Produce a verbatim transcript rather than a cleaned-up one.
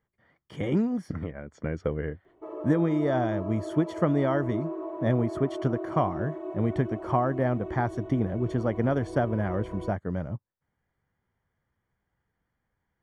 Kings? Yeah, it's nice over here. Then we uh, we switched from the R V, and we switched to the car, and we took the car down to Pasadena, which is like another seven hours from Sacramento.